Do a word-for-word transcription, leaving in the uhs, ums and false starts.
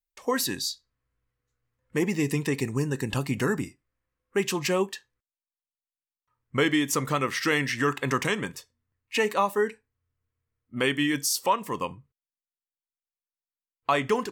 Horses. Maybe they think they can win the Kentucky Derby, Rachel joked. Maybe it's some kind of strange Yeerk entertainment, Jake offered. Maybe it's fun for them. I don't